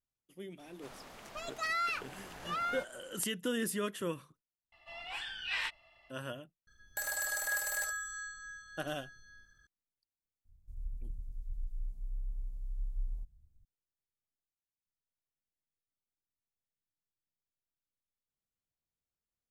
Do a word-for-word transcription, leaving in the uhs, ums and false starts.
Muy malos. ciento dieciocho. Ajá. Ajá.